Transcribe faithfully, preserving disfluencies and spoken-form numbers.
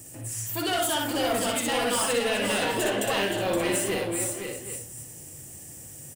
For those unclear, I say that